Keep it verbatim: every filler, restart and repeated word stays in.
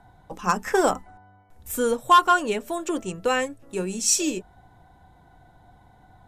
爬客，此花岗岩风柱顶端有一系